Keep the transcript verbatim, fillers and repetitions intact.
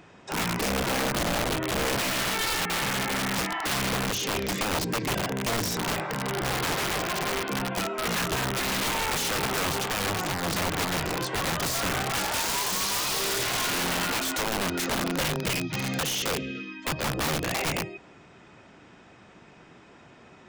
She feels bigger inside. She feels twelve thousand miles from the sun. Storm trumpet, the shape of the road ahead.